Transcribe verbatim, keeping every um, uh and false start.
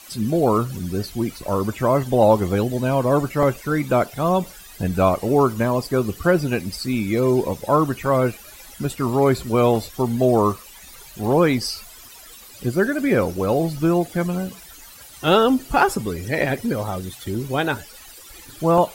and more in this week's Arbitrage blog, available now at arbitrage trade dot com and .org. Now let's go to the president and C E O of Arbitrage, Mister Royce Wells, for more. Royce, is there going to be a Wells bill coming out? Um, possibly. Hey, I can build houses too. Why not? Well,